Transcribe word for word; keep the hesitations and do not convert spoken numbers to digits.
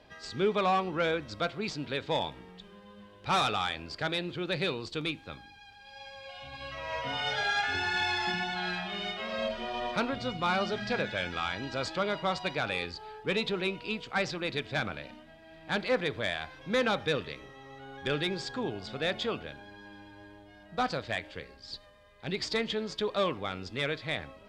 Move along roads but recently formed. Power lines come in through the hills to meet them. Hundreds of miles of telephone lines are strung across the gullies, ready to link each isolated family. And everywhere, men are building, building schools for their children, butter factories, and extensions to old ones near at hand.